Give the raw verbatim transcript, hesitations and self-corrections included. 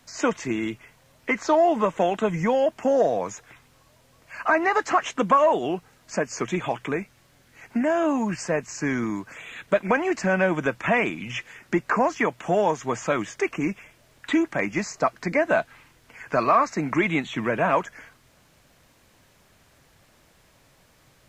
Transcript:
Sooty, it's all the fault of your paws. I never touched the bowl, said Sooty hotly. No, said Sue, but when you turn over the page, because your paws were so sticky, two pages stuck together. The last ingredients you read out